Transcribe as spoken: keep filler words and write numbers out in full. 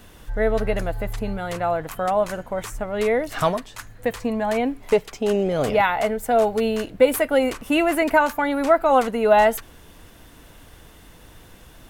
We were able to get him a fifteen million dollars deferral over the course of several years. How much? fifteen million dollars. fifteen million dollars. Yeah, and so we basically, he was in California. We work all over the U S